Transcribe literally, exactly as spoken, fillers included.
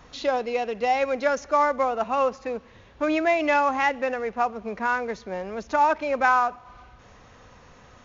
Show the other day when Joe Scarborough, the host, who, who you may know had been a Republican congressman, was talking about